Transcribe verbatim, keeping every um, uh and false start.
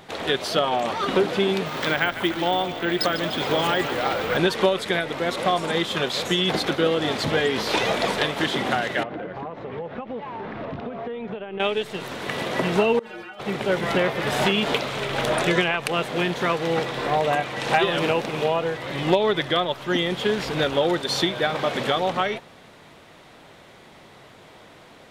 It's uh, thirteen and a half feet long, thirty-five inches wide, and this boat's going to have the best combination of speed, stability, and space any fishing kayak out there. Awesome. Well, a couple quick things that I noticed is you lower the mounting surface there for the seat. You're going to have less wind trouble, all that, paddling yeah. in open water. Lower the gunnel three inches and then lower the seat down about the gunnel height.